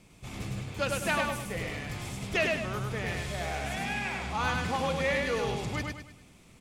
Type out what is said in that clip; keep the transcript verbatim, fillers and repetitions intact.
The South Stand Denver Fancast. I'm Colin Daniels with